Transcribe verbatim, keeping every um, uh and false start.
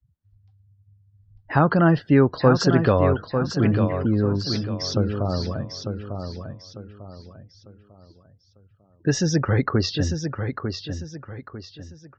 How can I feel closer to God when He feels so far away, so far away, so far away, so far away, so far away? This is a great question. This is a great question. This is a great question.